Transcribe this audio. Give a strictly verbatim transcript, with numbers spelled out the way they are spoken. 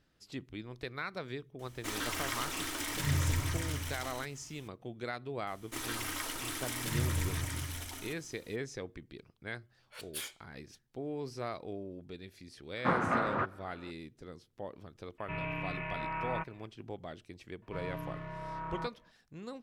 Tipo, e não tem nada a ver com o atendente da farmácia, com o cara lá em cima, com o graduado, que tem um caminhão de benefício. Esse, esse é o pepino, né? Ou a esposa, ou o benefício extra, ou vale transporte, vale transporte não, vale paletó, aquele monte de bobagem que a gente vê por aí afora. Portanto, não